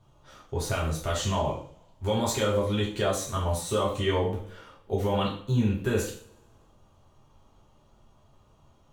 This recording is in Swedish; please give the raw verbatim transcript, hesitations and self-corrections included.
hos hennes personal. Vad man ska göra för att lyckas när man söker jobb och vad man inte ska